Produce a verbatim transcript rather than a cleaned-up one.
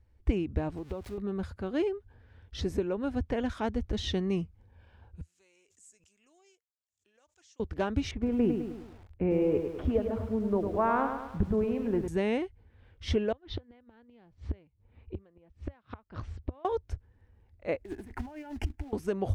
בעבודות ובמחקרים, שזה לא מבטל אחד את השני. וזה גילוי לא פשוט, גם בשבילי, כי אנחנו נורא בנויים לזה, שלא משנה מה אני אעשה. אם אני אעשה אחר כך ספורט, זה כמו יום כיפור, זה מוכר.